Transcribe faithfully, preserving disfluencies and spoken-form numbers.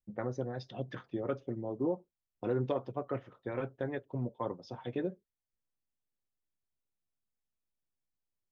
انت مثلا عايز تحط اختيارات في الموضوع، فلازم تقعد تفكر في اختيارات تانية تكون مقاربة، صح كده؟